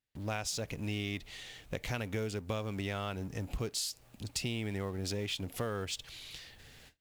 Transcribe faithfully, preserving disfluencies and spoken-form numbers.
last second need that kind of goes above and beyond and, and puts the team and the organization first.